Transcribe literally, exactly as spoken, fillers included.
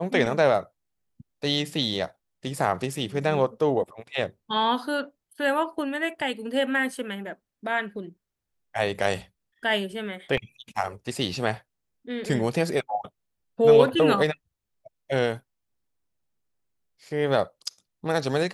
ต้องตื่นตั้งแต่แบบตีสี่อ่ะตีสามตีสี่เพื่อนั่งรถตู้แบบกรุงเทพอ๋อคือแสดงว่าคุณไม่ได้ไกลกรุงเทพมากใช่ไหมแบบบ้านคุณไกลไกลไกลอยู่ใช่ไหมตื่นตีสามตีสี่ใช่ไหมอืมอืมถึงกรุงเทพสิบเอ็ดโมงโหนั่งรถจริงเหรอตู้ไอ้ยนั่งเออคือแบบมันอาจจะไม่ได้